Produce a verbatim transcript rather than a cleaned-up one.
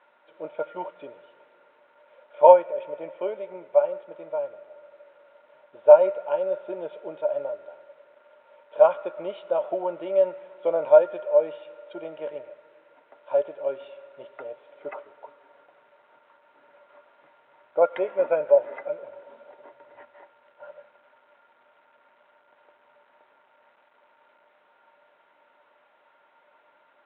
und verflucht sie nicht. Freut euch mit den Fröhlichen, weint mit den Weinenden. Seid eines Sinnes untereinander. Trachtet nicht nach hohen Dingen, sondern haltet euch zu den Geringen. Haltet euch nicht selbst für klug. Gott segne sein Wort an uns.